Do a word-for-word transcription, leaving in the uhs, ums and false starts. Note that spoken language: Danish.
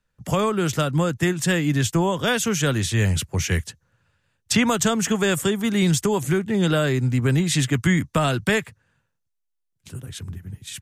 prøveløsladt mod at deltage i det store resocialiseringsprojekt. Tim og Tom skulle være frivillige i en stor flygtningelejr i den libanesiske by Baalbek. Det lyder ikke som en libanesisk